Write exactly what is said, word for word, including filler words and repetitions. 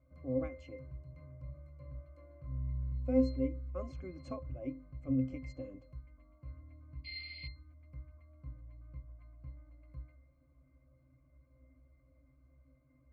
or ratchet. Firstly, unscrew the top plate from the kickstand.